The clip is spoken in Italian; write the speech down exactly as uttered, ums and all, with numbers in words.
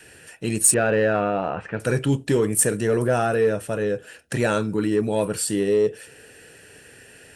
e iniziare a, a scartare tutti o iniziare a dialogare, a fare triangoli e muoversi e